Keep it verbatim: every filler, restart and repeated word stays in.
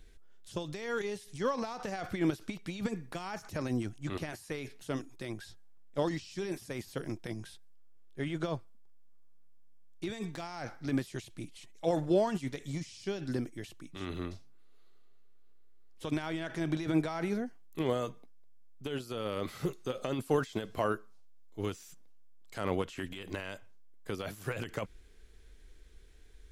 So there is, you're allowed to have freedom of speech, but even God's telling you, you mm. can't say certain things, or you shouldn't say certain things. There you go. Even God limits your speech, or warns you that you should limit your speech. Mm-hmm. So now you're not going to believe in God either? Well, there's a, the unfortunate part with kind of what you're getting at, because I've read a couple